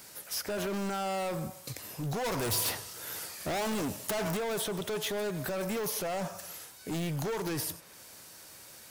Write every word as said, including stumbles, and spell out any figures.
скажем, на гордость. Он так делает, чтобы тот человек гордился, и гордость